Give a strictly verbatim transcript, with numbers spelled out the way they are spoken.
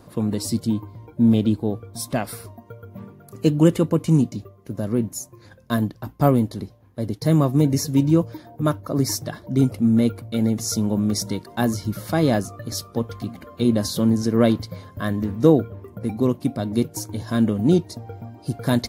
from the city medical staff. A great opportunity to the Reds, and apparently by the time I've made this video, McAllister didn't make any single mistake as he fires a spot kick to Ederson's right, and though the goalkeeper gets a hand on it, he can't